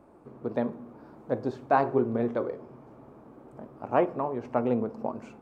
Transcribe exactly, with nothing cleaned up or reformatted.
with them that this tag will melt away. Right now you're struggling with fonts.